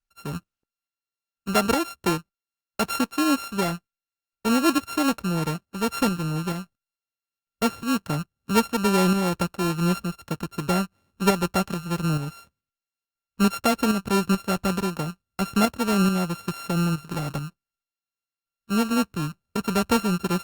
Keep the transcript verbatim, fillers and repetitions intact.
Да брось ты, отшутилась я. У него девчонок море, зачем ему я? Эх, Вика, если бы я имела такую внешность, как у тебя, я бы так развернулась. Мечтательно произнесла подруга, осматривая меня восхищенным взглядом. Не глупи, у тебя тоже интересный